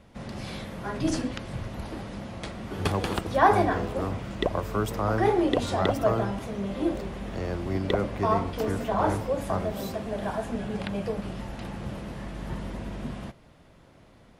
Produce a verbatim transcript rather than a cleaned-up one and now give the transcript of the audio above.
Aunty जी, याद है ना आपको? Our first time, अगर मेरी शादी बदनाम से नहीं हुई, and we ended up getting tears from him.